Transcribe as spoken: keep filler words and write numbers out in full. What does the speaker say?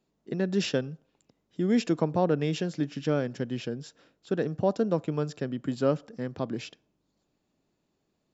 In addition, he wished to compile the nation's literature and traditions so that important documents can be preserved and published.